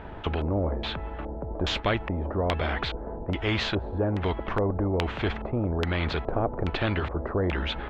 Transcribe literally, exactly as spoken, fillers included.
noise. Despite these drawbacks, the Asus ZenBook Pro Duo fifteen remains a top contender for traders